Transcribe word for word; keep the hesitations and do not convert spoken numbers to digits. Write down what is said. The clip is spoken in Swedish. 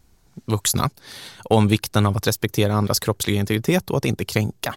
vuxna om vikten av att respektera andras kroppsliga integritet och att inte kränka.